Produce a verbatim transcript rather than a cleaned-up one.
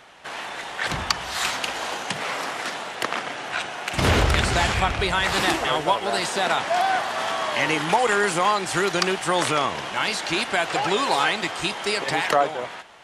Gets that puck behind the net. Now what will they set up? And he motors on through the neutral zone. Nice keep at the blue line to keep the attack going.